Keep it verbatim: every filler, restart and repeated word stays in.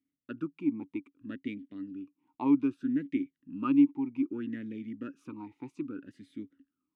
ꯑꯗꯨꯛꯀꯤ ꯃꯇꯤꯛ ꯃꯇꯦꯡ ꯄꯥꯡꯂꯤ꯫ ꯑꯗꯨꯗꯁꯨ ꯅꯠꯇꯦ, ꯃꯅꯤꯄꯨꯔꯒꯤ ꯑꯣꯏꯅ ꯂꯩꯔꯤꯕ ꯁꯉꯥꯏ ꯐꯦꯁꯇꯤꯚꯦꯜ ꯑꯁꯤꯁꯨ